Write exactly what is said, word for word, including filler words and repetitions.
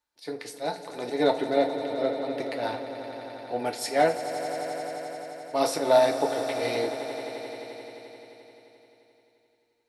Que está, cuando llegue la primera computadora cuántica comercial, va a ser la época que